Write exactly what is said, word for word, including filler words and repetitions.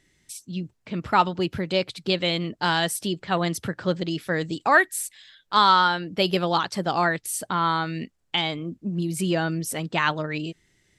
you can probably predict, given uh, Steve Cohen's proclivity for the arts. Um, they give a lot to the arts um, and museums and galleries.